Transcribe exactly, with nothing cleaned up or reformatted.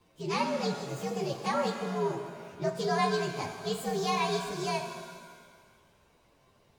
Final de la institución del Estado es como lo que lo va a libertar. Eso ya, eso ya